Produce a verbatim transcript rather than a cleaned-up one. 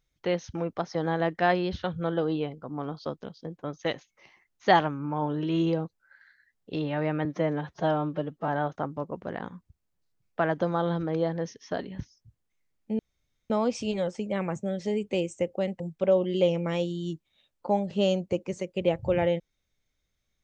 es muy pasional acá y ellos no lo viven como nosotros. Entonces se armó un lío y obviamente no estaban preparados tampoco para, para tomar las medidas necesarias. No, y sí, no, sí, nada más, no sé si te diste cuenta, un problema ahí con gente que se quería colar en